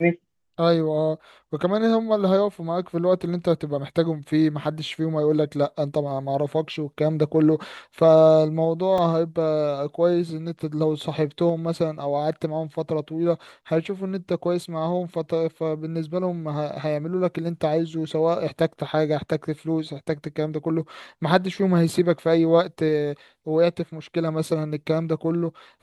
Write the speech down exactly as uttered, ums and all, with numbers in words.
ايوه اه. وكمان هم اللي هيقفوا معاك في الوقت اللي انت هتبقى محتاجهم فيه، محدش فيهم هيقول لك لا انت ما ما اعرفكش والكلام ده كله. فالموضوع هيبقى كويس ان انت لو صاحبتهم مثلا او قعدت معاهم فترة طويلة، هيشوفوا ان انت كويس معاهم، فط... فبالنسبة لهم ه... هيعملوا لك اللي انت عايزه، سواء احتجت حاجة، احتجت فلوس، احتجت الكلام ده كله. محدش فيهم هيسيبك في اي وقت، اه، وقعت في مشكلة مثلا الكلام ده كله.